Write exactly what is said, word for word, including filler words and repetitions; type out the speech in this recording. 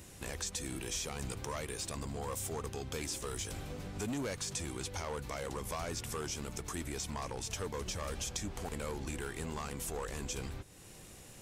X two to shine the brightest on the more affordable base version. The new X two is powered by a revised version of the previous model's turbocharged two point oh liter inline-four engine,